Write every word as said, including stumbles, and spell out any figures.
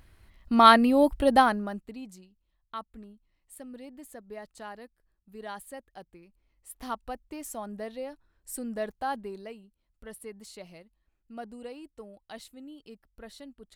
ਮਾਣਯੋਗ ਪ੍ਰਧਾਨ ਮੰਤਰੀ ਜੀ ਆਪਣੀ ਸਮ੍ਰਿੱਧ ਸੱਭਿਆਚਾਰਕ ਵਿਰਾਸਤ ਅਤੇ ਸਥਾਪਤਯ ਸੌਂਦਰਯ ਸੁੰਦਰਤਾ ਦੇ ਲਈ ਪ੍ਰਸਿੱਧ ਸ਼ਹਿਰ, ਮਦੁਰਈ ਤੋਂ ਅਸ਼ਵਨੀ ਇੱਕ ਪ੍ਰਸ਼ਨ ਪੁੱਛਣਾ